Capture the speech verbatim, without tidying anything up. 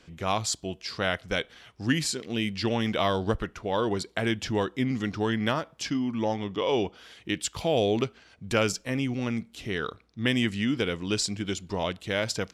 gospel tract that recently joined our repertoire, was added to our inventory not too long ago. It's called Does Anyone Care? Many of you that have listened to this broadcast have